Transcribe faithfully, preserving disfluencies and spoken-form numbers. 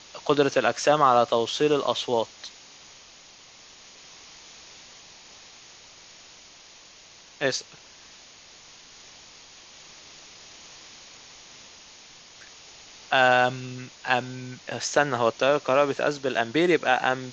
قدرة الأجسام على توصيل الأصوات. اسأل. أم أم استنى، هو التيار الكهربائي بيتقاس بالأمبير، يبقى أم